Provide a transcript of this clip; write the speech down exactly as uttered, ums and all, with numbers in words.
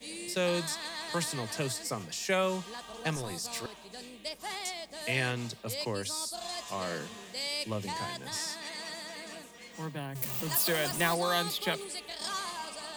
episodes, personal toasts on the show, Emily's drink, and, of course, our loving kindness. We're back. Let's do it. Now we're on to chapter...